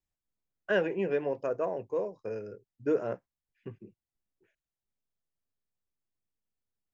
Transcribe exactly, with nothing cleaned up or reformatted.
Un- une remontada encore, euh, deux un.